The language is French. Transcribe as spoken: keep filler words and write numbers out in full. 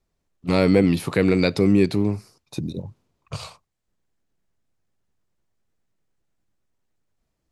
Ouais, même, il faut quand même l'anatomie et tout. C'est bizarre.